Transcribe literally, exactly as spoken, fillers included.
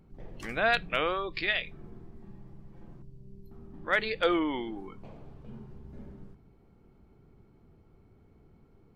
Give me that. Okay. Ready? Oh.